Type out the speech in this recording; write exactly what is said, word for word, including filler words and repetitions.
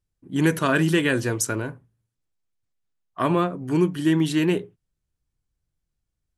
Yine tarihle geleceğim sana. Ama bunu bilemeyeceğine